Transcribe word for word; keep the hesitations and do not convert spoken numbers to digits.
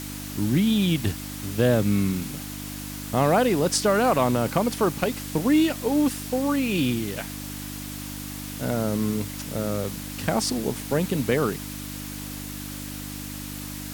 read them. Alrighty, let's start out on uh, comments for Pike three oh three. Um, uh, Castle of Frankenberry.